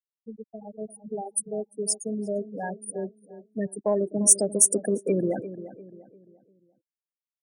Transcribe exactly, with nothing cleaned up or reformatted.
Plattsburgh-Fürstenberg-Radford Metropolitan Statistical Area.